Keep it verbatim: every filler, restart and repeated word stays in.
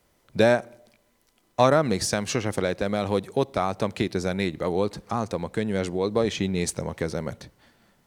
De arra emlékszem, sose felejtem el, hogy ott álltam, kétezer-négyben volt, álltam a könyvesboltba, és így néztem a kezemet.